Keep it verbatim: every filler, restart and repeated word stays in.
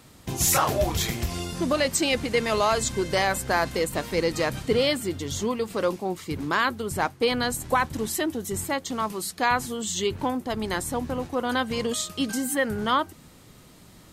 Saúde. No boletim epidemiológico desta terça-feira, dia treze de julho, foram confirmados apenas quatrocentos e sete novos casos de contaminação pelo coronavírus e dezenove